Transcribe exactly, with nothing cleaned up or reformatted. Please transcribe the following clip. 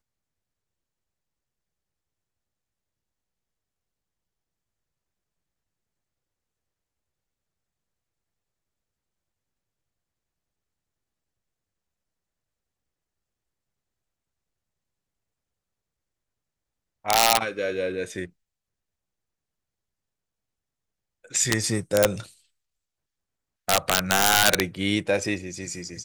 Ah, ya, ya, ya, sí. Sí, sí, tal. Apanar, riquita, sí, sí, sí, sí, sí.